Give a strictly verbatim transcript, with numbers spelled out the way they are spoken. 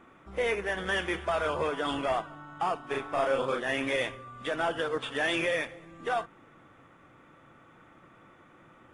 एक दिन मैं भी फारिग हो जाऊंगा, आप भी फारिग हो जाएंगे, जनाजे उठ जाएंगे। जब